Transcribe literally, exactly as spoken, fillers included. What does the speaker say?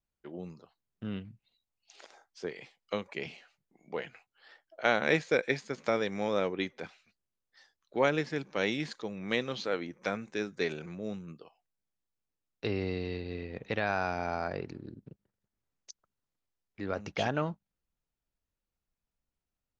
Segundo. Mm. Sí, ok. Bueno, ah, esta, esta está de moda ahorita. ¿Cuál es el país con menos habitantes del mundo? Eh, era el, el Un chi- Vaticano.